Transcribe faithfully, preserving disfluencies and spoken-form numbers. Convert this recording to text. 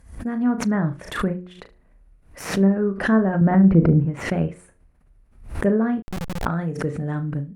Lanyard's mouth twitched. Slow colour mounted in his face. The light in his eyes was lambent.